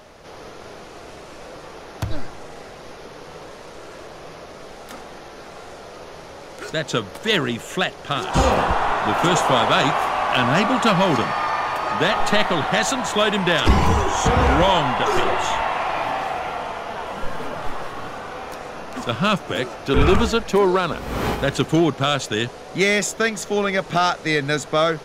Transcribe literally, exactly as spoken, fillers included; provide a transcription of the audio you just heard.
That's a very flat pass. The first five-eighth unable to hold him. That tackle hasn't slowed him down. Strong defence. The halfback delivers it to a runner. That's a forward pass there. Yes, things falling apart there, Nisbo.